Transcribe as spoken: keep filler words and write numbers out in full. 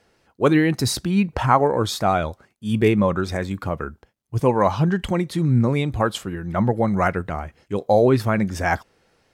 Whether you're into speed, power, or style, eBay Motors has you covered. With over one hundred twenty-two million parts for your number one ride or die, you'll always find exactly